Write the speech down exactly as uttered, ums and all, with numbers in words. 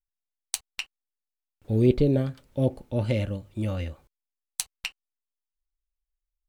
Owetena ok ohero nyoyo